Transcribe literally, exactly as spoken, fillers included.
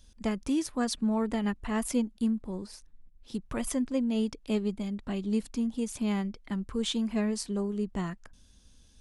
That this was more than a passing impulse, he presently made evident by lifting his hand and pushing her slowly back.